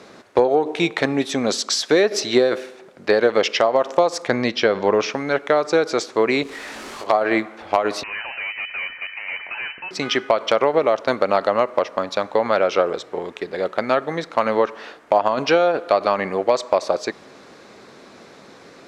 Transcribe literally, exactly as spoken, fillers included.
Բողոքի քննությունը սկսվեց եւ դերևս չավարտված քննիչը որոշում ներկայացրեց, ըստ որի Ղարիբ Հարությունյանը ինչի պատճառով էլ արդեն բնականաբար պաշտպանության կողմը հրաժարվեց բողոքի հետագա քննարկումից, քանի որ պահանջը Տադանին ուղղված փաստացի